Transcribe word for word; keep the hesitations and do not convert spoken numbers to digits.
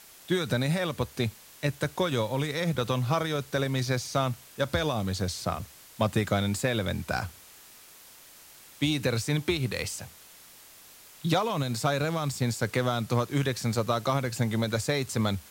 Työtäni helpotti, että Kojo oli ehdoton harjoittelemisessaan ja pelaamisessaan, Matikainen selventää. Petersin pihdeissä. Jalonen sai revanssinsa kevään tuhatyhdeksänsataakahdeksankymmentäseitsemän